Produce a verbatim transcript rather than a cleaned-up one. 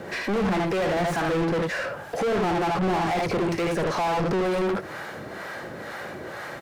Néhány példa eszembe jut, hogy hol vannak ma egykörút végzett hallgatóink,